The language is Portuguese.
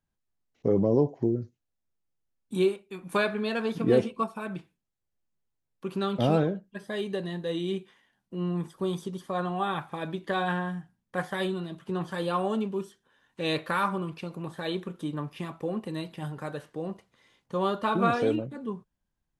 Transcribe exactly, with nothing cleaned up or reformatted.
Foi uma loucura. E foi a primeira vez que eu E viajei a... com a Fábio, porque não tinha Ah, é? outra saída, né? Daí uns conhecidos falaram, ah, a Fábio tá, tá saindo, né? Porque não saía ônibus, é, carro não tinha como sair, porque não tinha ponte, né? Tinha arrancado as pontes. Então eu Sim, não tava sei aí, mais. Cadu.